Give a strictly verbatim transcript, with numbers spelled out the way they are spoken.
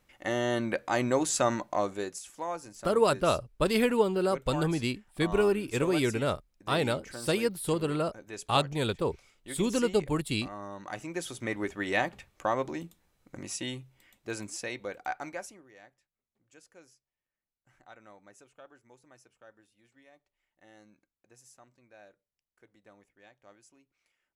And I know some of its flaws and some తరువాత పదిహేడు వందల పంతొమ్మిది ఫిబ్రవరి ఇరవై ఏడున ఆయన సయ్యద్ సోదరుల ఆజ్ఞలతో సూదులతో పొడిచి I think this was made with React probably. Let me see. It doesn't say, but I, I'm guessing React just cuz I don't know, my subscribers, most of my subscribers use React, and this is something that could be done with React obviously.